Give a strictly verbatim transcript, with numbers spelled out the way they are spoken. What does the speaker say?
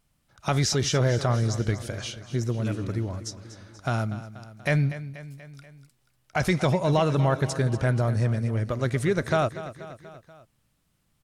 Obviously, Shohei Ohtani is the big fish. He's the one everybody wants. Um, and I think the whole, a lot of the market's going to depend on him anyway. But like, if you're the Cubs,